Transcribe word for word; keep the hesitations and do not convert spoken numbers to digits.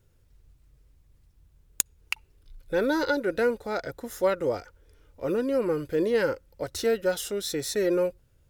Nana Addo Dankwa Akufo-Addo a ɔno ne ɔmampani a ɔte adwa so sesei no